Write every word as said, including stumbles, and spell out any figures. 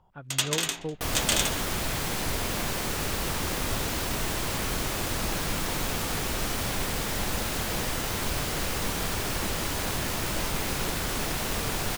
I have no hope.